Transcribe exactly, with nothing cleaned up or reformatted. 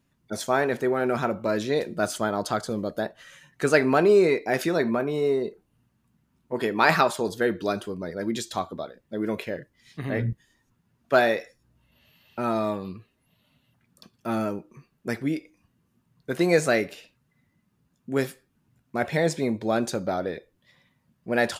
That's fine. If they want to know how to budget, that's fine. I'll talk to them about that. Because like money, I feel like money. Okay, my household's very blunt with money. Like we just talk about it. Like we don't care, mm-hmm. right? But, um, uh, like we, the thing is like, with my parents being blunt about it, when I told